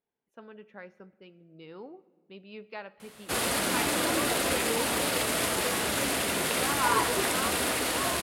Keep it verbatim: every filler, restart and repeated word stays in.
someone to try something new. Maybe you've got a picky eater.